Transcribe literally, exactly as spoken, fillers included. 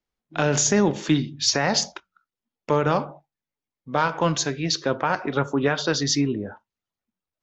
El seu fill Cest, però, va aconseguir escapar i refugiar-se a Sicília.